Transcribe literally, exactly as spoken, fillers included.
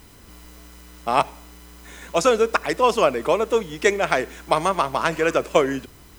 啊！我相信對大多數人嚟講咧，都已經咧係慢慢慢慢嘅咧就退咗。